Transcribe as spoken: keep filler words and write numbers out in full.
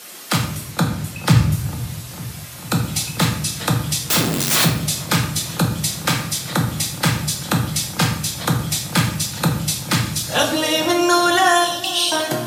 قبل منه لا